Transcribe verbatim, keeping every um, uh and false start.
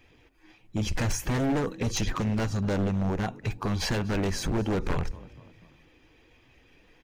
Il castello è circondato dalle mura e conserva le sue due porte.